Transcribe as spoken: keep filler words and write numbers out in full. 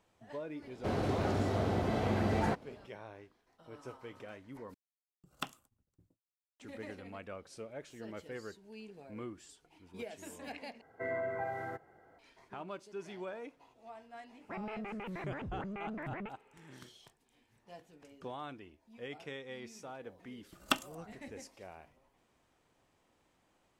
Buddy is a big guy. What's up, big guy? You are you're bigger than my dog. So actually, you're my favorite moose. Is what yes. You are. How much does he weigh? one ninety-five. That's amazing. Blondie, you A K A side of beef. Look at this guy.